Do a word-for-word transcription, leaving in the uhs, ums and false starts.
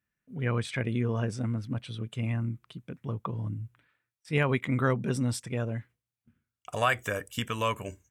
we always try to utilize them as much as we can, keep it local, and see how we can grow business together. I like that. Keep it local.